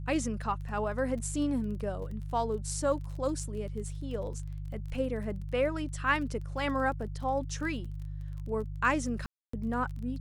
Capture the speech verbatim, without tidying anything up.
Eisenkopf, however, had seen him go and followed so closely at his heels that Peter had barely time to clamber up a tall tree, where Eisenkopf could not reach